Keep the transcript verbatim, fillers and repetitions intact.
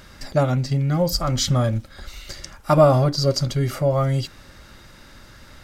Tellerrand hinaus anschneiden. Aber heute soll es natürlich vorrangig